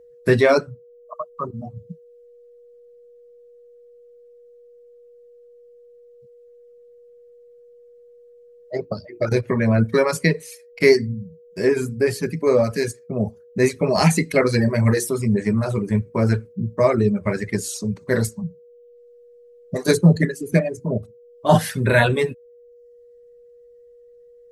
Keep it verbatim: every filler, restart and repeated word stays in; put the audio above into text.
Te llevas epa, epa, ese es el problema. El problema es que, que es de ese tipo de debates es como decir como, ah, sí, claro, sería mejor esto sin decir una solución que pueda ser probable. Y me parece que es un poco irresponsable. Entonces, como que en esos temas es como, oh, realmente